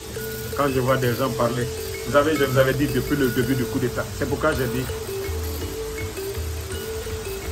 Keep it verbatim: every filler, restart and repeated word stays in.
Quand je vois des gens parler, vous savez, je vous avais dit depuis le début du coup d'État. C'est pourquoi j'ai dit